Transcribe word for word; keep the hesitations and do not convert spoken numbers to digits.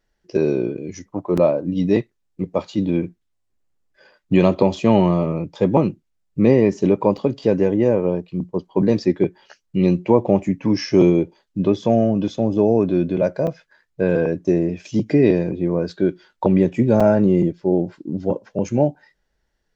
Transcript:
euh, je trouve que la- l'idée est partie de, d'une intention euh, très bonne, mais c'est le contrôle qu'il y a derrière euh, qui me pose problème. C'est que euh, toi, quand tu touches euh, deux cents, deux cents euros de, de la C A F, euh, t'es fliqué. euh, Tu vois, est-ce que combien tu gagnes? Et il faut, faut- franchement.